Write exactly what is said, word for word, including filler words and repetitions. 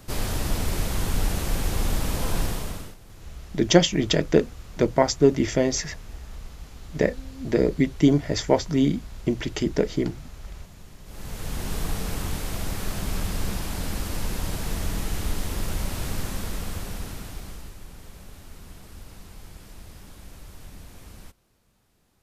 The judge rejected the pastor's defence that the victim has falsely implicated him.